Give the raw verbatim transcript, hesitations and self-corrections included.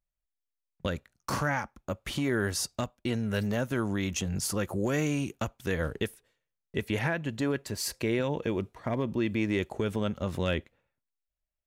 like crap appears up in the nether regions, like way up there. If if you had to do it to scale, it would probably be the equivalent of like